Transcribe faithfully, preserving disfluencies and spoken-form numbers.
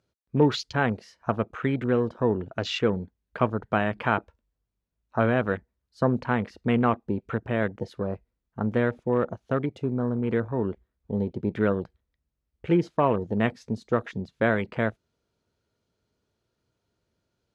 Most tanks have a pre-drilled hole as shown, covered by a cap. However, some tanks may not be prepared this way, and therefore a thirty-two millimeter hole will need to be drilled. Please follow the next instructions very carefully.